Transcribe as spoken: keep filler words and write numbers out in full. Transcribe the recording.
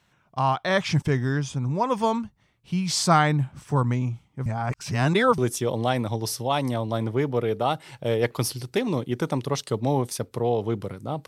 uh, action figures, and one of them he signed for me. Ці онлайн-голосування, онлайн-вибори, да, як консультативно, і ти там трошки обмовився про вибори. Да?